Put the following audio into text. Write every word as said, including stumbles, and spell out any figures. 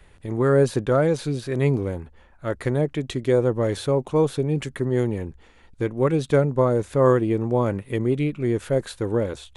And whereas the dioceses in England are connected together by so close an intercommunion that what is done by authority in one immediately affects the rest,